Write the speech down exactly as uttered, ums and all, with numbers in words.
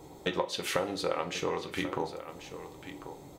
Made lots of friends there, I'm sure, other people. I'm sure other people.